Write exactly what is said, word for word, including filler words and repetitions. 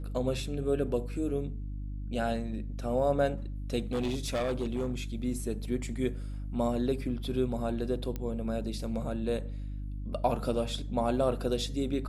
Ama şimdi böyle bakıyorum, yani tamamen teknoloji çağı geliyormuş gibi hissettiriyor. Çünkü mahalle kültürü, mahallede top oynamaya da işte mahalle arkadaşlık, mahalle arkadaşı diye bir